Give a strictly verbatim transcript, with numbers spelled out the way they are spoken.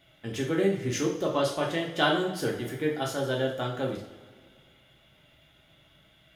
तांचेकडेन हिशोब तपासपाचें चालंत सर्टिफिकेट आसा जाल्यार तांकां विच